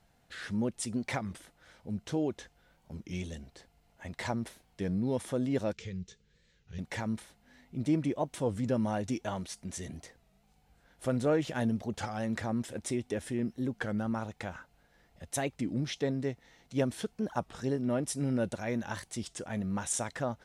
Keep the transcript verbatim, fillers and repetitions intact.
Schmutzigen Kampf um Tod, um Elend. Ein Kampf, der nur Verlierer kennt. Ein Kampf, in dem die Opfer wieder mal die Ärmsten sind. Von solch einem brutalen Kampf erzählt der Film Luca na Marca. Er zeigt die Umstände, die am vierten April neunzehnhundertdreiundachtzig zu einem Massaker